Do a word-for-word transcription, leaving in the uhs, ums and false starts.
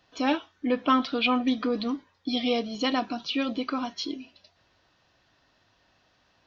Le peintre Jean-Louis Godon y réalisa la peinture décorative.